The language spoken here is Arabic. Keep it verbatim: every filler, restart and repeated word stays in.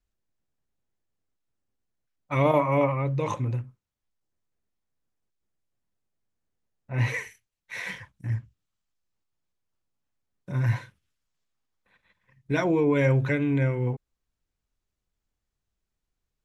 اه اه آه، الضخم ده. لا و- و- وكان